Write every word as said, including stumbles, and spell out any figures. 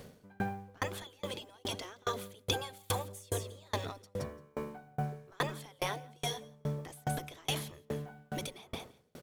Wann verlieren wir die Neugier darauf, wie Dinge funktionieren? Und wann verlernen wir das Begreifen mit den Händen?